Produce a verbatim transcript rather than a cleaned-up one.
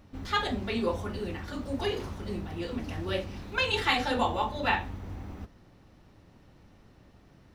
ถ้าเกิดมึงไปอยู่กับคนอื่นอะคือกูก็อยู่กับคนอื่นมาเยอะเหมือนกันเว้ยไม่มีใครเคยบอกว่ากูแบบ